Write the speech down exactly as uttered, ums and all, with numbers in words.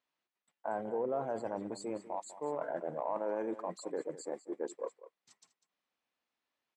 Angola has an embassy in Moscow and an honorary consulate in Saint Petersburg.